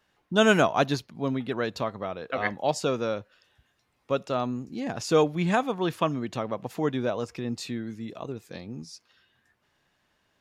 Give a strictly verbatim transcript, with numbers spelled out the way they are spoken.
No, no, no. I just when we get ready to talk about it. Okay. Um, also the, but um, yeah. So we have a really fun movie to talk about. Before we do that, let's get into the other things.